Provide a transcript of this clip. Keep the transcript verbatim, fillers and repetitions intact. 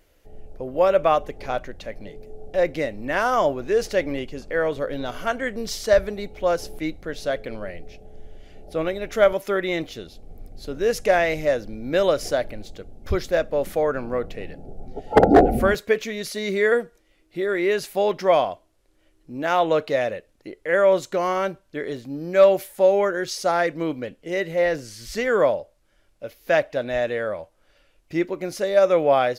But what about the Katra technique? Again, now with this technique, his arrows are in one hundred seventy plus feet per second range. It's only going to travel thirty inches. So this guy has milliseconds to push that bow forward and rotate it. And the first picture you see here, here he is full draw. Now look at it. The arrow's gone. There is no forward or side movement. It has zero effect on that arrow. People can say otherwise,